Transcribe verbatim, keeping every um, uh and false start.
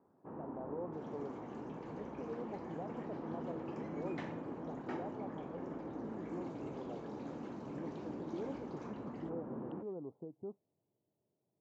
Salvador de todo el mundo. Esto debe motivarnos a tomar la decisión hoy, cambiar la manera en que tú y yo vivimos la vida. Y los que entendieron que Jesús sufrió en el libro de los Hechos